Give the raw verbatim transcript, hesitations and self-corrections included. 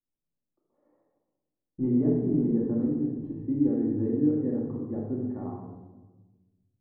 Negli attimi immediatamente successivi al risveglio era scoppiato il caos.